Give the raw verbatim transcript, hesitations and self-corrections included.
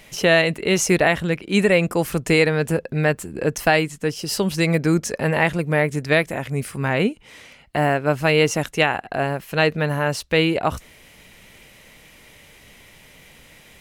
Je in het eerste uur eigenlijk iedereen confronteren met, met het feit dat je soms dingen doet en eigenlijk merkt, dit werkt eigenlijk niet voor mij. Uh, waarvan je zegt, ja, uh, vanuit mijn H S P achter